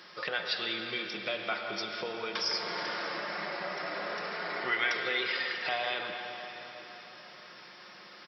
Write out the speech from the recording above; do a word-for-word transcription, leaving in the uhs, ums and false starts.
I can actually move the bed backwards and forwards remotely. Um,